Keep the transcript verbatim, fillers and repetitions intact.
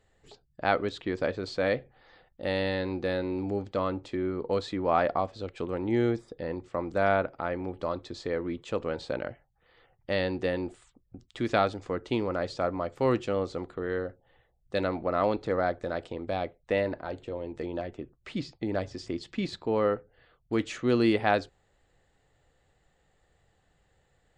at-risk youth, I should say, and then moved on to O C Y, Office of Children and Youth, and from that I moved on to Sarah Reed Children's Center. And then two thousand fourteen, when I started my photojournalism career, then I'm, when I went to Iraq, then I came back, then I joined the United Peace, the United States Peace Corps, which really has